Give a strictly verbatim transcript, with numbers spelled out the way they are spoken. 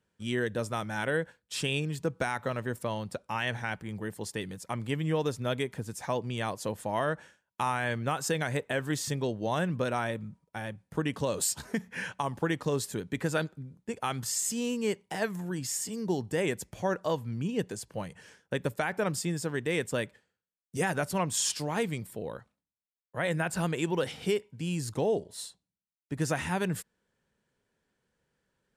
year, it does not matter. Change the background of your phone to I am happy and grateful statements. I'm giving you all this nugget because it's helped me out so far. I'm not saying I hit every single one, but I'm I'm pretty close. I'm pretty close to it because I'm I'm seeing it every single day. It's part of me at this point. Like the fact that I'm seeing this every day, it's like, yeah, that's what I'm striving for, right? And that's how I'm able to hit these goals because I haven't